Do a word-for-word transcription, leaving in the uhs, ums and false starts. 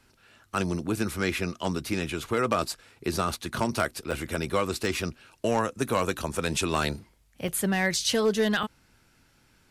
Anyone with information on the teenagers' whereabouts is asked to contact Letterkenny Garda Station or the Garda Confidential line. It's the Marriage Children